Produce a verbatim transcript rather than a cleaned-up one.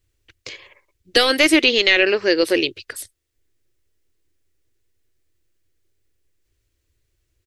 ¿Dónde se originaron los Juegos Olímpicos?